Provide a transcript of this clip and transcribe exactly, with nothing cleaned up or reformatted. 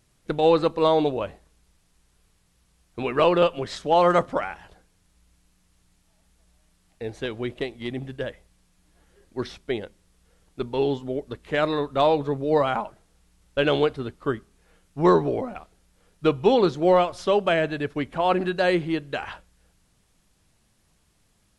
the boys up along the way. And we rode up and we swallowed our pride. And said, we can't get him today. We're spent. The bulls, the cattle, dogs are wore out. They done went to the creek. We're wore out. The bull is wore out so bad that if we caught him today, he'd die.